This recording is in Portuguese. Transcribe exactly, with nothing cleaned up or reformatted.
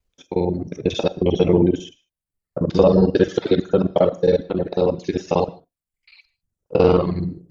Ou gastar meus barulhos, apesar de não ter feito grande parte da época naquela posição. Um,